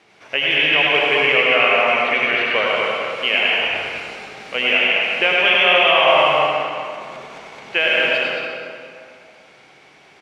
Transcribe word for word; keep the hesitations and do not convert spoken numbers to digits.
I usually don't put video down on YouTubers, but yeah. But yeah, definitely uh,